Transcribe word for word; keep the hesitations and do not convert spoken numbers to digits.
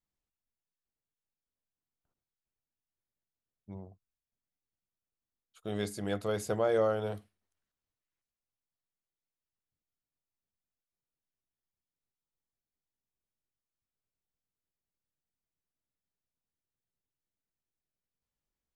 Hum. Acho que o investimento vai ser maior, né?